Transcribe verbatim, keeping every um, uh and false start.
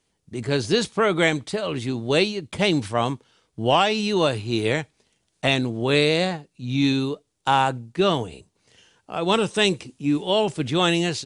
because this program tells you where you came from, why you are here, and where you are going. I want to thank you all for joining us.